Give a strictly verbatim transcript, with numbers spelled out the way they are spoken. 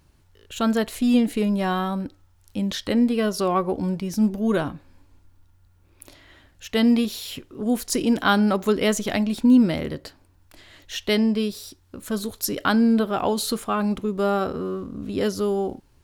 schon seit vielen, vielen Jahren in ständiger Sorge um diesen Bruder. Ständig ruft sie ihn an, obwohl er sich eigentlich nie meldet. Ständig versucht sie, andere auszufragen darüber, wie er so